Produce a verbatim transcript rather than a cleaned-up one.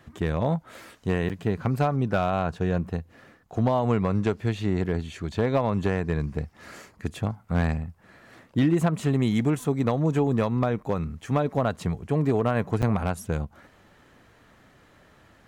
할게요. 예, 이렇게 감사합니다. 저희한테 고마움을 먼저 표시를 해주시고 제가 먼저 해야 되는데 그렇죠? 네. 일이삼칠 님이 이불 속이 너무 좋은 연말권 주말권 아침 쫑디 올 한 해 고생 많았어요.